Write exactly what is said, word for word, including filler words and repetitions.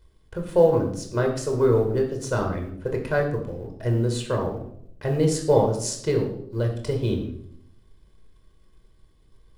Performance makes a world of its own for the capable and the strong, and this was still left to him.